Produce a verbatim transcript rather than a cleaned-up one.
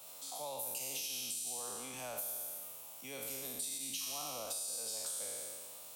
qualifications, Lord, you have, you have given to each one of us as expectations.